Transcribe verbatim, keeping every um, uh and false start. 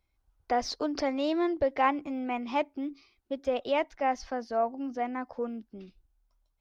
Das Unternehmen begann in Manhattan mit der Erdgasversorgung seiner Kunden.